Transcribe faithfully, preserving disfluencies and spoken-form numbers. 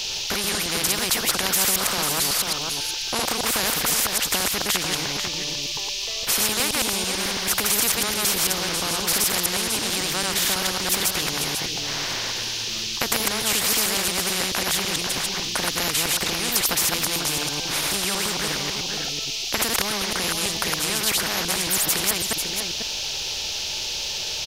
Приемная девочка разорвала. Округ Фэкс, штат Вирджиния. Семилетняя, скрестив ноги, сидела на полу с остальными и едва дышала от наслаждения. Этой ночью все завидовали Анжелике, коротающей в кривине в последний день. Ее выбрали. Это тоненькая, гибкая девочка, одиннадцати лет.